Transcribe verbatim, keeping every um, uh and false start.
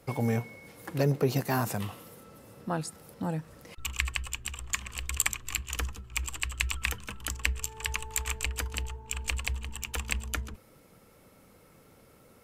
νοσοκομείο. Δεν υπήρχε κανένα θέμα. Μάλιστα. Ωραία.